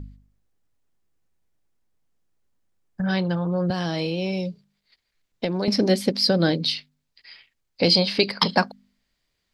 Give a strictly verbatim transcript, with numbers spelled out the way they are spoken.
Ai, não, não dá. É, é muito decepcionante. Porque a gente fica, tá